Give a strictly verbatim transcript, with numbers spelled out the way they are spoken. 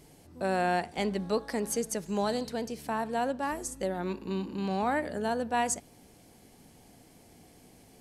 Uh, and the book consists of more than twenty-five lullabies. There are m more lullabies.